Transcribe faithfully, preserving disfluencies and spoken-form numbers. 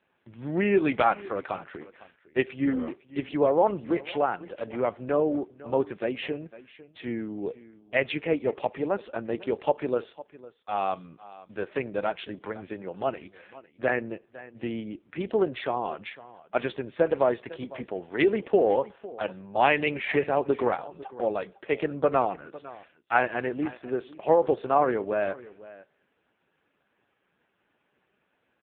really bad for a country. If you if you are on rich land and you have no motivation to educate your populace and make your populace um, the thing that actually brings in your money, then the people in charge are just incentivized to keep people really poor and mining shit out the ground or like picking bananas, and, and it leads to this horrible scenario where